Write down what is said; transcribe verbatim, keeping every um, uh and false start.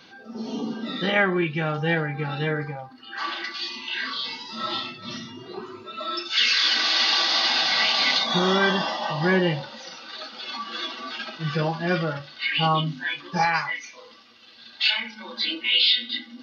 There we go, there we go, there we go. Good riddance. And don't ever come back. Transporting patient.